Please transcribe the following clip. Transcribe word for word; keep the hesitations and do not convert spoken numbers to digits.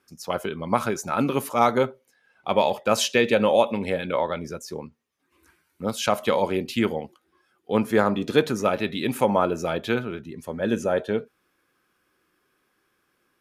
im Zweifel immer mache, ist eine andere Frage. Aber auch das stellt ja eine Ordnung her in der Organisation. Das schafft ja Orientierung. Und wir haben die dritte Seite, die informale Seite oder die informelle Seite.